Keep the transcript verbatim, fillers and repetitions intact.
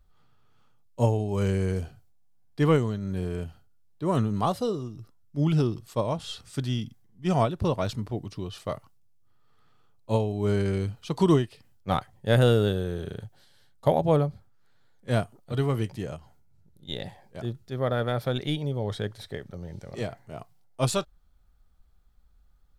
Og øh, det var jo en, øh, det var en meget fed mulighed for os, fordi vi har aldrig prøvet at rejse med PokerTours før. Og øh, så kunne du ikke? Nej, jeg havde øh, kobberbryllup. Ja, og det var vigtigere. Yeah, ja, det, det var der i hvert fald en i vores ægteskab, der mente, det var. Ja, ja. Og så